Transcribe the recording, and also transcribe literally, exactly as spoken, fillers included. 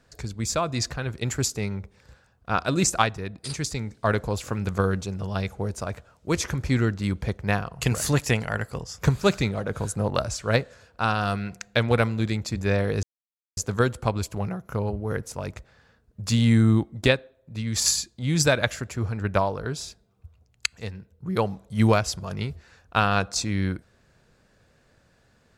because we saw these kind of interesting, uh, at least I did, interesting articles from The Verge and the like, where it's like, which computer do you pick now? Conflicting right? articles. Conflicting articles, no less, right? Um, and what I'm alluding to there is, is The Verge published one article where it's like, do you get, do you s- use that extra two hundred dollars in real U S money uh, to